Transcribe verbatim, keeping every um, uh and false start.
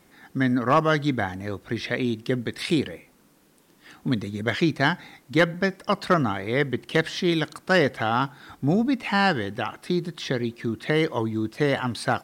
من ربا جبانة وبرشايد جبت خيرة ومن دي بخيتها جبت أطرناية بتكبشي لقطيتها مو بتهابد عطيدة شريكيوتي أو يوتي عمساق